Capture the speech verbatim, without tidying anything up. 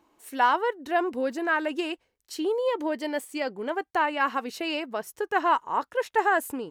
Flower drum भोजनालये चीनीयभोजनस्य गुणवत्तायाः विषये वस्तुतः आकृष्टः अस्मि।